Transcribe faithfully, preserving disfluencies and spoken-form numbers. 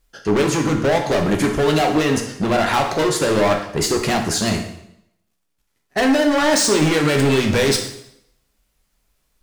The Rays are a good ball club, and if you're pulling out wins, no matter how close they are, they still count the same. And then lastly here, Major League Baseball,